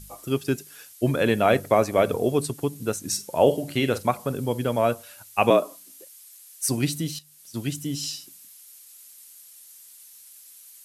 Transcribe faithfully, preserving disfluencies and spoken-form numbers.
abdriftet, um L A Knight quasi weiter over zu putten. Das ist auch okay, das macht man immer wieder mal. Aber so richtig, so richtig